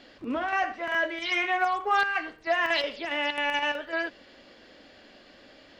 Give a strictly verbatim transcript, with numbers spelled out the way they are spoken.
ما تبين الأبواب تشهد